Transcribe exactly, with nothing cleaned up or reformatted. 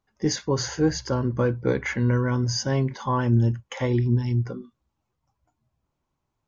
This was first done by Bertrand around the same time that Cayley named them.